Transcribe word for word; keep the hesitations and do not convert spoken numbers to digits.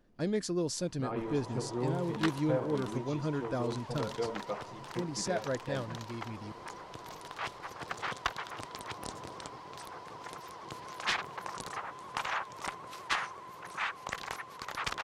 I mix a little sentiment with business, and I will give you an order for one hundred thousand tons. And he sat right down and gave me the...